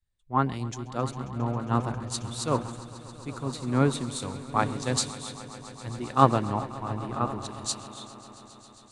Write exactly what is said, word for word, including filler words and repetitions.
One angel does not know another as himself, because he knows himself by his essence, and the other not by the other's essence.